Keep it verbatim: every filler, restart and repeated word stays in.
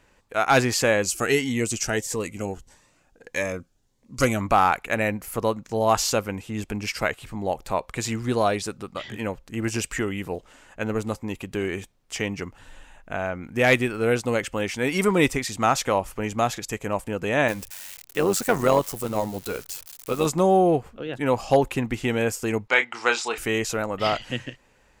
as he says, for eight years he tried to, like, you know, uh, bring him back, and then for the, the last seven he's been just trying to keep him locked up because he realised that, that, you know, he was just pure evil and there was nothing he could do to change him. Um, the idea that there is no explanation, and even when he takes his mask off, when his mask gets taken off near the end, it looks like a relatively normal dude. But there's no, oh, yeah. you know, hulking behemoth, you know, big grizzly face or anything like that.